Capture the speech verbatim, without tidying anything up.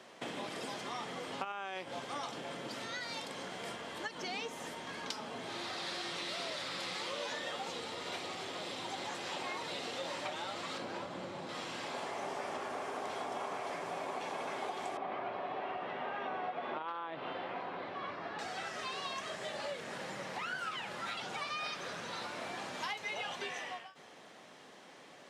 Hi. Hi. Look, Jace.